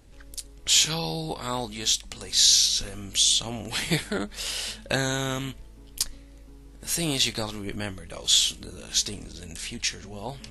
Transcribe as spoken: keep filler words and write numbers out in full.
So I'll just place him somewhere. um, the thing is, you gotta remember those, those things in the future as well.